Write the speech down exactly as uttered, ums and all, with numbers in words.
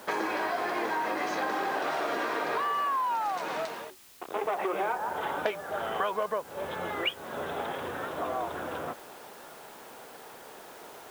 Hey, bro, bro, bro.